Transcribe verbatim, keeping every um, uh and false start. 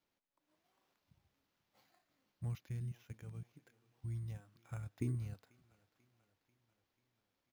Может, и Алиса говорит хуйня, а ты нет.